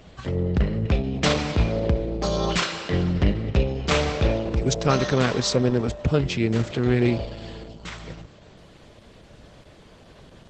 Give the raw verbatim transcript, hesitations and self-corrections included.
It was time to come out with something that was punchy enough to really